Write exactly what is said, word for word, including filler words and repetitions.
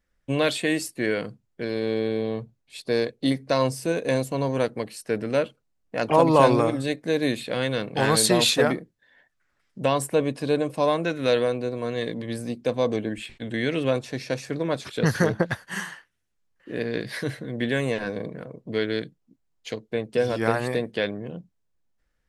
Bunlar şey istiyor. Ee, işte ilk dansı en sona bırakmak istediler. Yani tabii Allah kendi Allah. bilecekleri iş. Aynen. O Yani nasıl iş dansla ya? bir dansla bitirelim falan dediler. Ben dedim hani biz de ilk defa böyle bir şey duyuyoruz. Ben şa- şaşırdım açıkçası. Ee, biliyorsun yani böyle çok denk gel, hatta hiç Yani denk gelmiyor.